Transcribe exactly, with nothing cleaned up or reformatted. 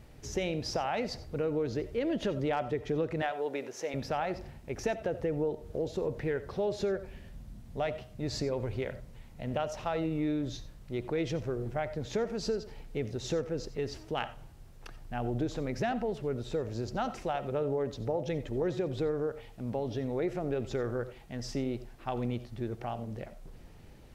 same size. In other words, the image of the object you're looking at will be the same size, except that they will also appear closer, like you see over here. And that's how you use the equation for refracting surfaces if the surface is flat. Now we'll do some examples where the surface is not flat, but in other words, bulging towards the observer and bulging away from the observer, and see how we need to do the problem there.